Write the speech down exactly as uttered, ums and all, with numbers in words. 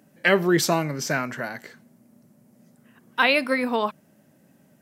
every song of the soundtrack. I agree wholeheartedly.